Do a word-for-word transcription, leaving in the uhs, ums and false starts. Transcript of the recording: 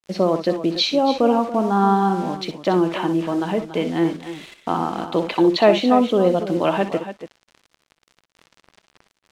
그래서 어차피 취업을 하거나 뭐 직장을 다니거나 할 때는 아 또 경찰 신원조회 같은 걸 할 때